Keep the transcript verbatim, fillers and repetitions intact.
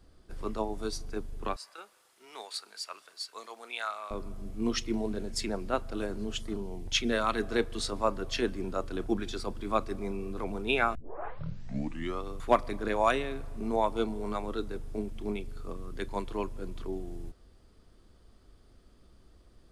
Vă dau o veste proastă, nu o să ne salveze. În România nu știm unde ne ținem datele, nu știm cine are dreptul să vadă ce din datele publice sau private din România. Foarte greoaie, nu avem un amărât de punct unic de control pentru